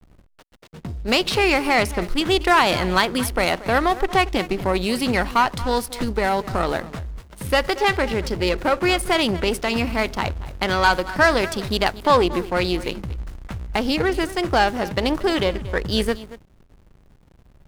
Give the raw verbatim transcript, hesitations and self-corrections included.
Make sure your hair is completely dry and lightly spray a thermal protectant before using your Hot Tools two-barrel curler. Set the temperature to the appropriate setting based on your hair type, and allow the curler to heat up fully before using. A heat-resistant glove has been included for ease of